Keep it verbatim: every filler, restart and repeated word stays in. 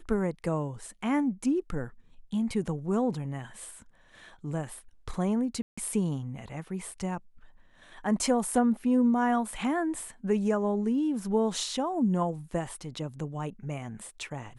deeper it goes and deeper into the wilderness, less plainly to be seen at every step, until some few miles hence the yellow leaves will show no vestige of the white man's tread.